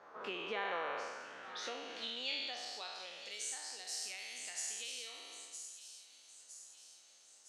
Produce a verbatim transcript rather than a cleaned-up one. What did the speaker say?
que ya son quinientas cuatro empresas las que hay en Castilla y León